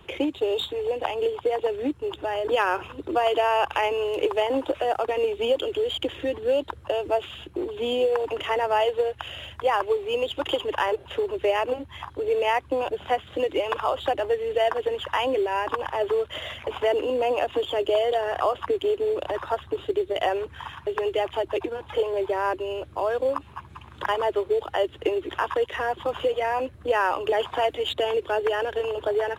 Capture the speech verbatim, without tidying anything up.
kritisch. Sie sind eigentlich sehr, sehr wütend, weil ja, weil da ein Event äh, organisiert und durchgeführt wird, äh, was sie in keiner Weise, ja, wo sie nicht wirklich mit einbezogen werden, wo sie merken, das Fest findet in ihrem Haus statt, aber sie selber sind nicht eingeladen. Also es werden Unmengen öffentlicher Gelder ausgegeben, äh, Kosten für die W M. Wir sind derzeit bei über zehn Milliarden Euro. Dreimal so hoch als in Südafrika vor vier Jahren. Ja, und gleichzeitig stellen die Brasilianerinnen und Brasilianer